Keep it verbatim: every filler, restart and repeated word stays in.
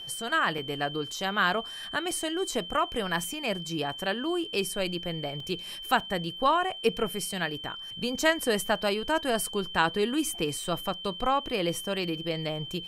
personale della Dolce Amaro ha messo in luce proprio una sinergia tra lui e i suoi dipendenti, fatta di cuore e professionalità. Vincenzo è stato aiutato e ascoltato e lui stesso ha fatto proprie le storie dei dipendenti,